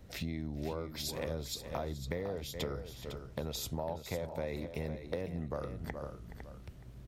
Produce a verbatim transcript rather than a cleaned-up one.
few works as a barrister in a small cafe in Edinburgh.